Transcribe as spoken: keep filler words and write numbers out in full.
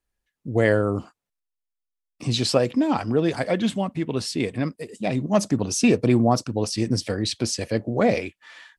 where he's just like, no, I'm really, I, I just want people to see it. And I'm, yeah, he wants people to see it, but he wants people to see it in this very specific way.